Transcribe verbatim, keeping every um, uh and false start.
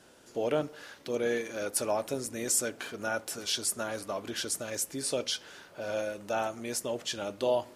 Sporen, torej celoten znesek nad šestnajst, dobrih šestnajst tisoč, da mestna občina do